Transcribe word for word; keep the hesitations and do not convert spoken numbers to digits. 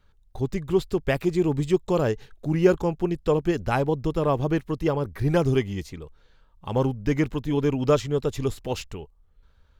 ক্ষতিগ্রস্ত প্যাকেজের অভিযোগ করায় কুরিয়ার কোম্পানির তরফে দায়বদ্ধতার অভাবের প্রতি আমার ঘৃণা ধরে গিয়েছিল। আমার উদ্বেগের প্রতি ওদের উদাসীনতা ছিল স্পষ্ট।